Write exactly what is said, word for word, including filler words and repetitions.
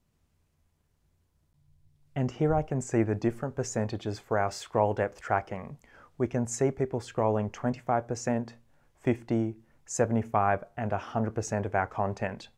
And here I can see the different percentages for our scroll depth tracking. We can see people scrolling twenty-five percent, fifty, seventy-five, and one hundred percent of our content.